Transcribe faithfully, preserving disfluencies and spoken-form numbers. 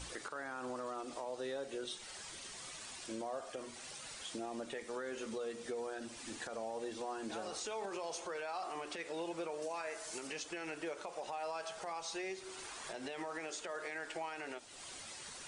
The crayon went around all the edges and marked them. So now I'm going to take a razor blade, go in, and cut all these lines now out. Now the silver's all spread out. I'm going to take a little bit of white, and I'm just going to do a couple highlights across these, and then we're going to start intertwining them.